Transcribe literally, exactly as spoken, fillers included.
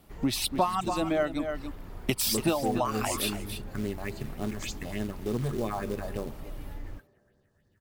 respond to them arrogantly, it's still alive. I mean, I can understand a little bit why, but I don't